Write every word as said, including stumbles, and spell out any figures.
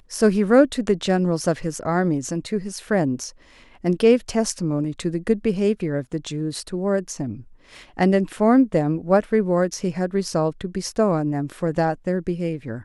So he wrote to the generals of his armies and to his friends, and gave testimony to the good behavior of the Jews towards him, and informed them what rewards he had resolved to bestow on them for that their behavior.